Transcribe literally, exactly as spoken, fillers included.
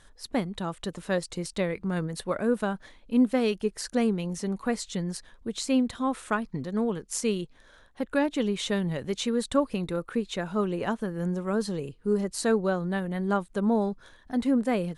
spent, after the first hysteric moments were over, in vague exclaimings and questions which seemed half frightened and all at sea, had gradually shown her that she was talking to a creature wholly other than the Rosalie who had so well known and loved them all, and whom they had